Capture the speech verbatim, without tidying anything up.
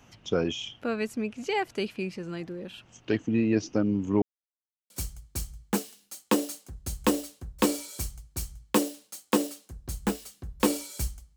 Cześć. Powiedz mi, gdzie w tej chwili się znajdujesz? W tej chwili jestem w